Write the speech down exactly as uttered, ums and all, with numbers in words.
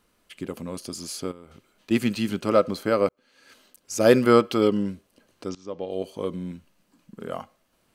ich gehe davon aus, dass es äh, definitiv eine tolle Atmosphäre sein wird. Ähm, dass es aber auch ähm, ja,